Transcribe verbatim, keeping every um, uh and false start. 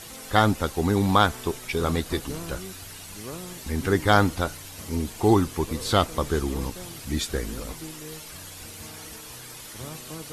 canta come un matto, ce la mette tutta. Mentre canta, un colpo di zappa per uno li stendono.